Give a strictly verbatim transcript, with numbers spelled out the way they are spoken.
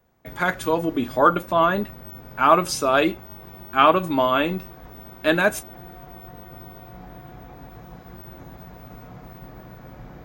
Pac twelve will be hard to find, out of sight, out of mind, and that's